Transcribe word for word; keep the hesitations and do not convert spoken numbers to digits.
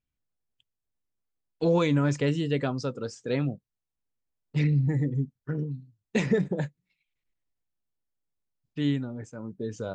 Uy, no, es que ahí sí llegamos a otro extremo. Sí, no, está muy pesado.